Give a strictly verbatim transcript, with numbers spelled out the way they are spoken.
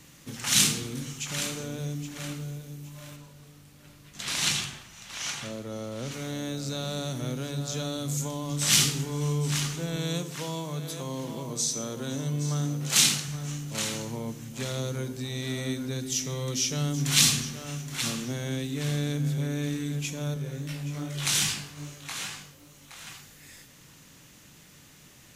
شرر زهر جفا سوخته با تا سر من، آب گردیده چوشم همه پیکر من.